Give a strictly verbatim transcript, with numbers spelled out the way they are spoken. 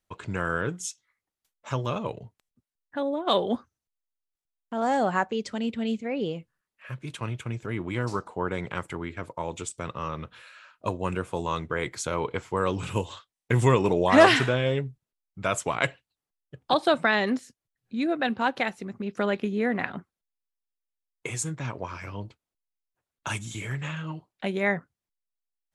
book nerds. Hello. Hello. Hello. Happy twenty twenty-three. Happy twenty twenty-three. We are recording after we have all just been on a wonderful long break. So if we're a little if we're a little wild today, that's why. Also, friends, you have been podcasting with me for like a year now. Isn't that wild? A year now? A year.